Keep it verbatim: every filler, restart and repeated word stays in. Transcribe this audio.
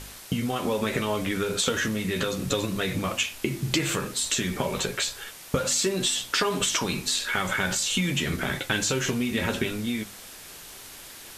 you might well make an argument that social media doesn't doesn't make much difference to politics. But since Trump's tweets have had huge impact and social media has been used